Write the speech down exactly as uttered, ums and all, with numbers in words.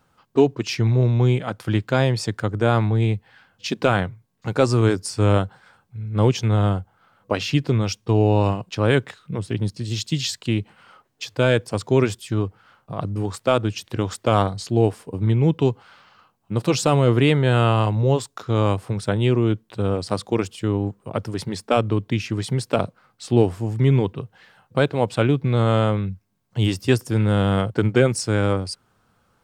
То, почему мы отвлекаемся, когда мы читаем. Оказывается, научно посчитано, что человек, ну, среднестатистический, читает со скоростью от двухсот до четырехсот слов в минуту, но в то же самое время мозг функционирует со скоростью от восьмисот до тысячи восьмисот слов в минуту. Поэтому абсолютно естественная тенденция